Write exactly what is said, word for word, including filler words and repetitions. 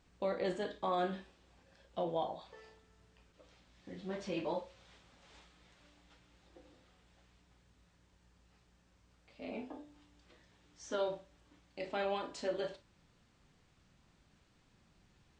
or is it on a wall? Here's my table. Okay, so if I want to lift